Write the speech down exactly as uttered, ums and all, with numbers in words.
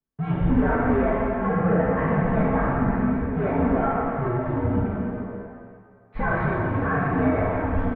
请了解部分案件档，严格执行。上世纪二十年代初期。